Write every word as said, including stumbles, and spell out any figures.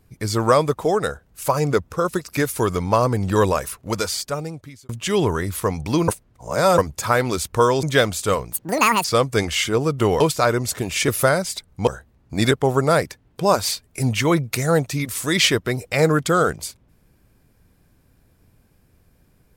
is around the corner. Find the perfect gift for the mom in your life with a stunning piece of jewelry from Blue Nile. From timeless pearls and gemstones, Blue Nile has something she'll adore. Most items can ship fast. More. Need it overnight. Plus, enjoy guaranteed free shipping and returns.